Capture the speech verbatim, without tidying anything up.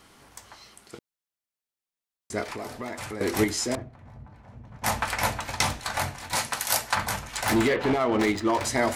So that plug back, let it reset. And you get to know on these locks how